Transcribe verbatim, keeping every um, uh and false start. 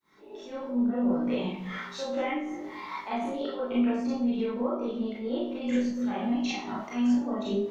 खियो कुंकर बोलते हैं। सो फ्रेंड्स, ऐसे ही और इंटरेस्टिंग वीडियो को देखने के लिए please subscribe my channel. Thanks for watching.